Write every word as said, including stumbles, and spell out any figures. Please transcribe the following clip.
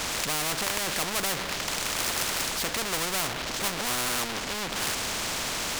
và nó sẽ cắm vào đây, sẽ kết nối vào.